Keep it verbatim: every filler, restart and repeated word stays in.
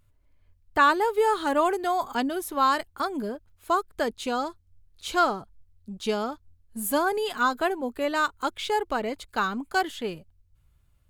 તાલવ્ય હરોળનો અનુસ્વાર અંગ ફક્ત ચ, છ, જ, ઝની આગળ મૂકેલા અક્ષર પર જ કામ કરશે.